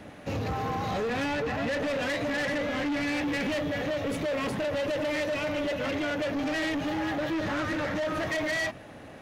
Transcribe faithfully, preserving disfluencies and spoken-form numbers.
ये जो right side से गाड़ियां हैं कैसे उसको रास्ते देते जाए, मुझे गाड़ियां आगे गुजरे, कभी कहाँ से देख सकेंगे।